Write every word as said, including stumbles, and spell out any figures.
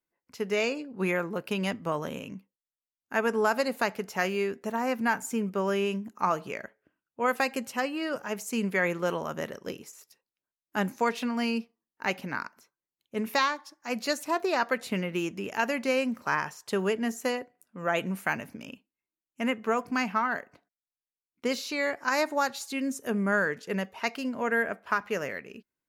Today, we are looking at bullying. I would love it if I could tell you that I have not seen bullying all year, or if I could tell you I've seen very little of it at least. Unfortunately, I cannot. In fact, I just had the opportunity the other day in class to witness it right in front of me, and it broke my heart. This year, I have watched students emerge in a pecking order of popularity,